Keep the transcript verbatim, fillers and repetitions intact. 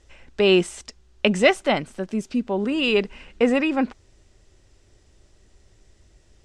based existence that these people lead, is it even